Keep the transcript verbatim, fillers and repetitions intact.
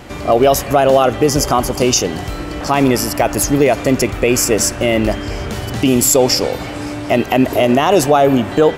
Uh, we also provide a lot of business consultation. Climbing has got this really authentic basis in being social. And, and, and that is why we built